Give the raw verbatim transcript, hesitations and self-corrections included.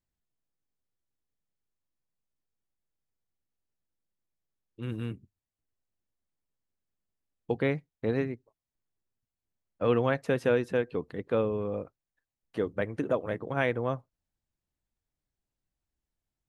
Ừ, ừ. Ok, thế thì ừ đúng rồi, chơi chơi chơi kiểu cái cờ kiểu đánh tự động này cũng hay đúng không?